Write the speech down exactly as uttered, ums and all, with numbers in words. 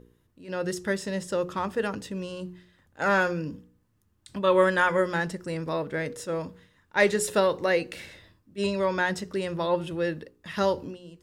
you know, this person is so confidant to me, um, but we're not romantically involved, right? So I just felt like being romantically involved would help me